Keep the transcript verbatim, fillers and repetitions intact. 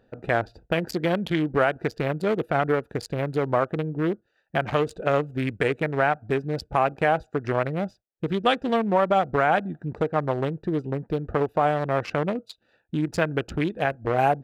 podcast. Thanks again to Brad Costanzo, the founder of Costanzo Marketing Group and host of the Bacon Wrap Business Podcast, for joining us. If you'd like to learn more about Brad, you can click on the link to his LinkedIn profile in our show notes. You can send him a tweet at Brad